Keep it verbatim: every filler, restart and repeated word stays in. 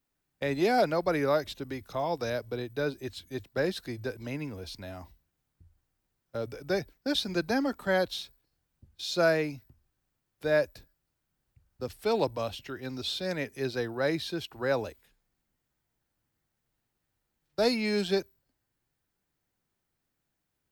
And yeah, nobody likes to be called that, but it does. It's it's basically meaningless now. Uh, they listen. The Democrats say that the filibuster in the Senate is a racist relic. They use it